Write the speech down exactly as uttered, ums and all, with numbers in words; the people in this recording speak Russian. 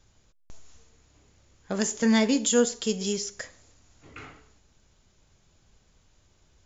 восстановить жесткий диск